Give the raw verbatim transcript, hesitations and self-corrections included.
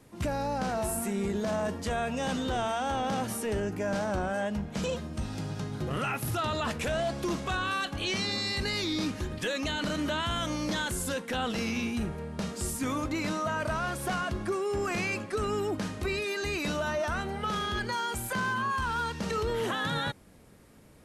Sila janganlah segan, rasalah ketupat ini dengan rendangnya sekali. Sudilah rasa kueku, pilihlah yang mana satu.